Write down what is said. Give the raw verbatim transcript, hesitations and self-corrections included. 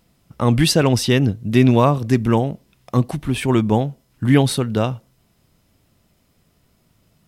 Un bus à l'ancienne, des noirs, des blancs, un couple sur le banc, lui en soldat.